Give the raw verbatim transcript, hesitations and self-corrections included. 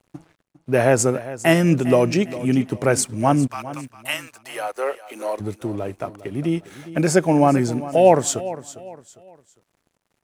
that has an AND logic. You need to press one button and the other in order to light up the L E D. And the second one is an OR circuit.